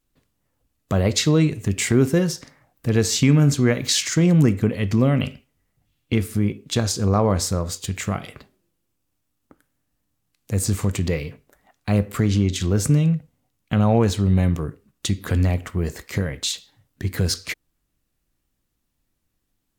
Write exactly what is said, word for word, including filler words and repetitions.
But actually, the truth is that as humans, we are extremely good at learning if we just allow ourselves to try it. That's it for today. I appreciate you listening, and always remember to connect with courage, because